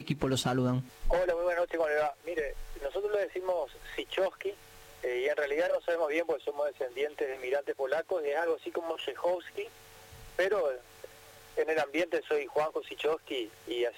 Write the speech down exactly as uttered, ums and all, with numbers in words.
equipo lo saludan. Hola, muy buenas noches, ¿cómo le va? Mire, nosotros le decimos Sichowski, eh, y en realidad no sabemos bien porque somos descendientes de inmigrantes polacos, es algo así como Chejowski, pero en el ambiente soy Juanjo Sichowski y así